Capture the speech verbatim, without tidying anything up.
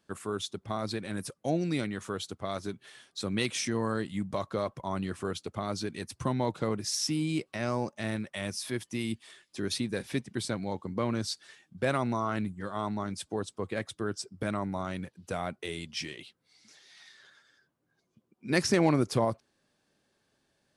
your first deposit, and it's only on your first deposit. So make sure you buck up on your first deposit. It's promo code C L N S fifty to receive that fifty percent welcome bonus. BetOnline, your online sportsbook experts, bet online dot a g. Next thing I wanted to talk